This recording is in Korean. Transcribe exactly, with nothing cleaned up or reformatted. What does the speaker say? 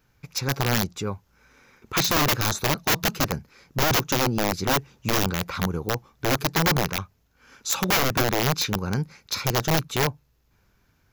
액체가 드러나 있죠. 팔십 년대 가수들은 어떻게든 민족적인 이미지를 유행가에 담으려고 노력했던 겁니다. 서구 엘베르의 친구와는 차이가 좀 있죠.